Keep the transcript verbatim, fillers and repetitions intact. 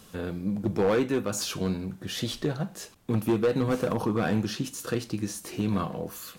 ähm, Gebäude, was schon Geschichte hat. Und wir werden heute auch über ein geschichtsträchtiges Thema auf